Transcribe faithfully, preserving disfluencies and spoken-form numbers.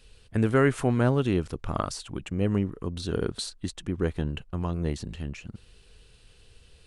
And the very formality of the past, which memory observes, is to be reckoned among these intentions.